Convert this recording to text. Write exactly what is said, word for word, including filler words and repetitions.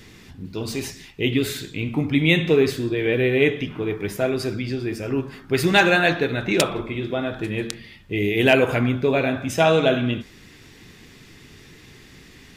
Entonces, ellos, en cumplimiento de su deber ético de prestar los servicios de salud, pues una gran alternativa, porque ellos van a tener eh, el alojamiento garantizado, la alimentación